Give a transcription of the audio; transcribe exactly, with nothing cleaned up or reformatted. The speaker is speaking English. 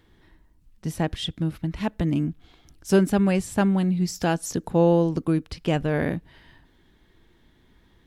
discipleship movement happening. So in some ways, someone who starts to call the group together